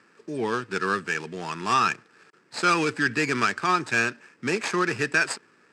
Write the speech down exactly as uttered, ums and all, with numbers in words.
or that are available online. So if you're digging my content, make sure to hit that